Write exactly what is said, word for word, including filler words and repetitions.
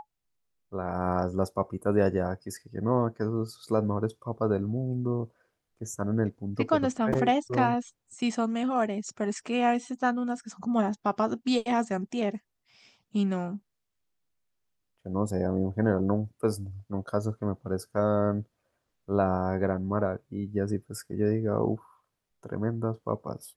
las, las papitas de allá, que es que, que no, que esas son las mejores papas del mundo, que están en el Sí, punto cuando están perfecto. frescas, sí son mejores, pero es que a veces dan unas que son como las papas viejas de antier. Y no, Yo no sé, a mí en general no, pues nunca esos que me parezcan la gran maravilla, así pues que yo diga, uff, tremendas papas.